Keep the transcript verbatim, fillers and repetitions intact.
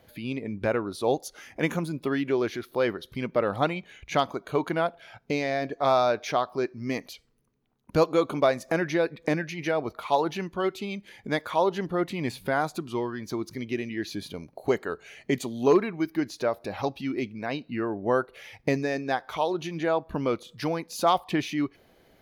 caffeine and better results. And it comes in three delicious flavors: peanut butter honey, chocolate coconut, and uh, chocolate mint. BeltGo combines energy, energy gel with collagen protein, and that collagen protein is fast absorbing, so it's going to get into your system quicker. It's loaded with good stuff to help you ignite your work, and then that collagen gel promotes joint, soft tissue,